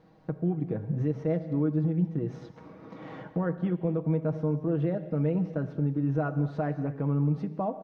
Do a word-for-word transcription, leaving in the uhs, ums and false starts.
Pública, dezessete de oito de dois mil e vinte e três. Um arquivo com documentação do projeto também está disponibilizado no site da Câmara Municipal.